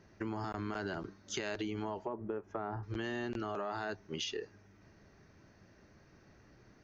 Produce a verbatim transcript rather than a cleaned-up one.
محمدم کریم آقا بفهمه ناراحت می‌شه